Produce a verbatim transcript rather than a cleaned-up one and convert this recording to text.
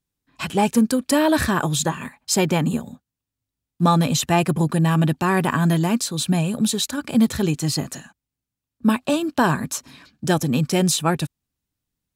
Het lijkt een totale chaos daar, zei Daniel. Mannen in spijkerbroeken namen de paarden aan de leidsels mee om ze strak in het gelid te zetten. Maar één paard, dat een intens zwarte